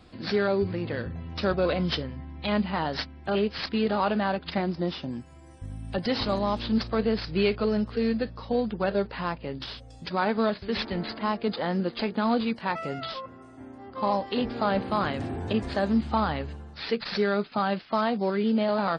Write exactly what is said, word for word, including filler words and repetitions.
zero liter turbo engine, and has a eight speed automatic transmission. Additional options for this vehicle include the cold weather package, driver assistance package and the technology package. Call eight five five, eight seven five, six zero five five or email our